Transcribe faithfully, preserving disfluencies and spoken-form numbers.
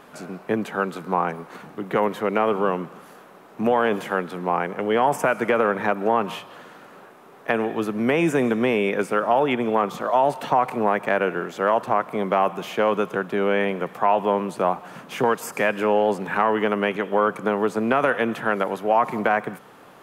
interns of mine. We'd go into another room, more interns of mine, and we all sat together and had lunch. And what was amazing to me is they're all eating lunch, they're all talking like editors. They're all talking about the show that they're doing, the problems, the short schedules, and how are we gonna make it work. And there was another intern that was walking back and